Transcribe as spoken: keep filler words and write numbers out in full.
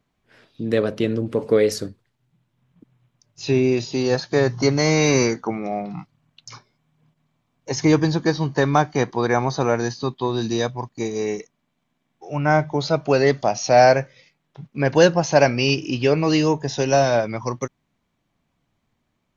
debatiendo un poco eso. Sí, sí, es que tiene como... Es que yo pienso que es un tema que podríamos hablar de esto todo el día porque una cosa puede pasar, me puede pasar a mí y yo no digo que soy la mejor persona